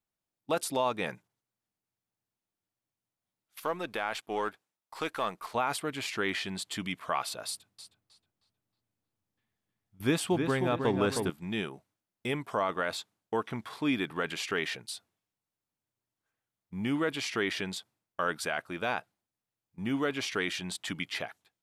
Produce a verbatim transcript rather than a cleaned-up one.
Let's log in. From the dashboard, click on Class Registrations to be processed. This will this bring will up bring a list up of new, in progress, or completed registrations. New registrations are exactly that, new registrations to be checked.